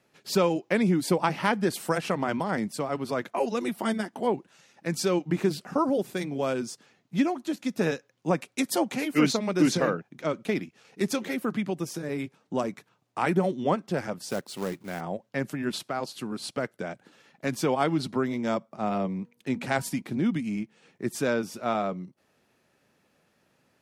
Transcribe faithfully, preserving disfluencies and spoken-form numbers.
So anywho, so I had this fresh on my mind. So I was like, oh, let me find that quote. And so because her whole thing was, you don't just get to, like, it's okay for was, someone to say, her? Uh, Katie, it's okay for people to say, like, I don't want to have sex right now, and for your spouse to respect that. And so I was bringing up um, in Casti Connubii, it says, um,